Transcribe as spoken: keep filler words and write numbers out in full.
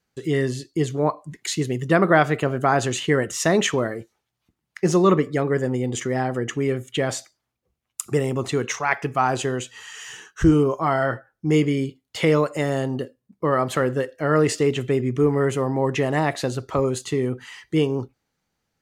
is, is one, excuse me, the demographic of advisors here at Sanctuary is a little bit younger than the industry average. We have just been able to attract advisors who are maybe tail end, or I'm sorry, the early stage of baby boomers or more Gen X, as opposed to being